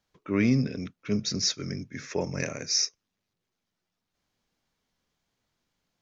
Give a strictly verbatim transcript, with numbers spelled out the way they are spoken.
Green and crimson swimming before my eyes.